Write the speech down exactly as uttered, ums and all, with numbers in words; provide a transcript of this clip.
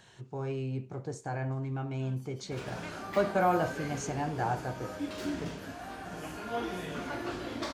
puoi protestare anonimamente, eccetera. Poi però alla fine se n'è andata perché